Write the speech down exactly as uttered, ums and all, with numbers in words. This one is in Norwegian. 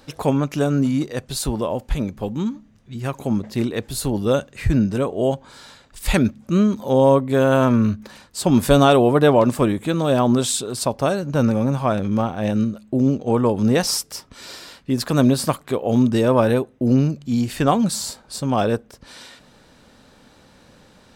Velkommen til en ny episode av Pengepodden. Vi har kommet til episode hundre og femten, og eh, sommerferien er over, det var den forrige uken, og jeg, Anders, satt her. Denne gangen har jeg med meg en ung og lovende gjest. Vi skal nemlig snakke om det å være ung i finans, som er et